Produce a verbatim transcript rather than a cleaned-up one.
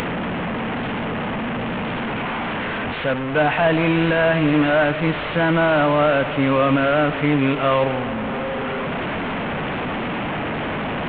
سبح لله ما في السماوات وما في الأرض